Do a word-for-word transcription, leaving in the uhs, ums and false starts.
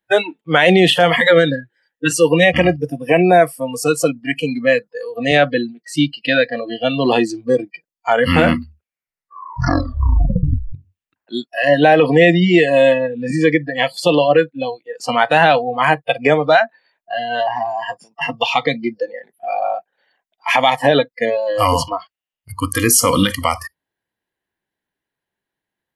مع اني مش فاهم حاجه منها، بس اغنيه كانت بتتغنى في مسلسل بريكنج باد، اغنيه بالمكسيكي كده كانوا بيغنوا لهايزنبرج، عارفها؟ لا الاغنيه دي لذيذه جدا يعني، خصوصا لو قريت لو سمعتها ومعها الترجمه بقى هتضحكك جدا يعني. هبعتها لك تسمعها. كنت لسه اقول لك ابعتها.